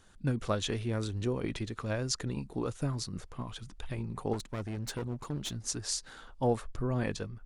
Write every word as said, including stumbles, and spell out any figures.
No pleasure he has enjoyed, he declares, can equal a thousandth part of the pain caused by the internal consciousness of pariahdom.